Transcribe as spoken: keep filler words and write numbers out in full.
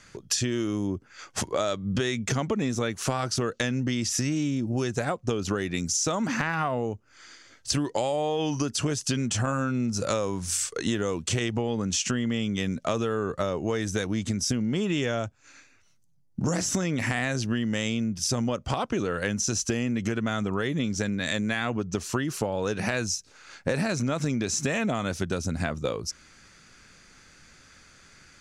to uh, big companies like Fox or N B C without those ratings. Somehow, through all the twists and turns of, you know, cable and streaming and other uh, ways that we consume media, wrestling has remained somewhat popular and sustained a good amount of the ratings. And and now with the free fall, it has it has nothing to stand on if it doesn't have those.